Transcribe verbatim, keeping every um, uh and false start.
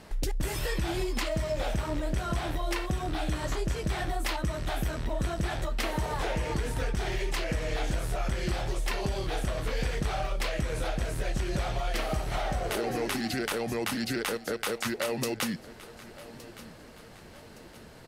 Mister D J, aumenta o volume, a gente quer dançar, bota essa porra pra tocar. Mister D J, já sabe o costume, é só vir com bangers até sete da manhã. É o meu D J, é o meu D J, é, é, é, é o meu D J.